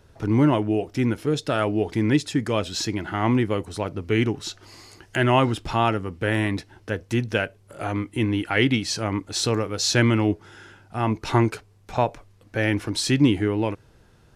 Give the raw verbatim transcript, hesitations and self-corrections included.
And when I walked in, the first day I walked in, these two guys were singing harmony vocals like the Beatles. And I was part of a band that did that um, in the eighties, um, sort of a seminal um, punk pop band from Sydney who a lot of